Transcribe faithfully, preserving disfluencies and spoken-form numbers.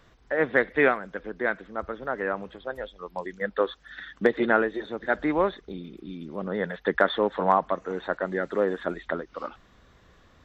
Efectivamente, efectivamente. Es una persona que lleva muchos años en los movimientos vecinales y asociativos y, y bueno, y en este caso formaba parte de esa candidatura y de esa lista electoral.